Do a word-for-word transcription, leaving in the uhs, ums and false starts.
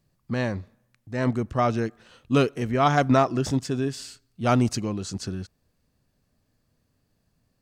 Man, damn good project. Look, if y'all have not listened to this, y'all need to go listen to this.